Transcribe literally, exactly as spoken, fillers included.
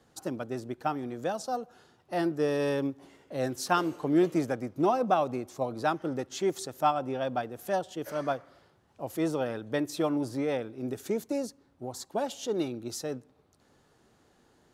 but has become universal. And, um, and some communities that didn't know about it, for example, the chief Sephardi rabbi, the first chief rabbi of Israel, Ben Zion Uziel, in the fifties, was questioning. He said,